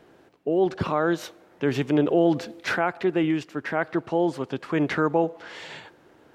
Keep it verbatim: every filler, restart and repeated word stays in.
old cars. There's even an old tractor they used for tractor pulls with a twin turbo.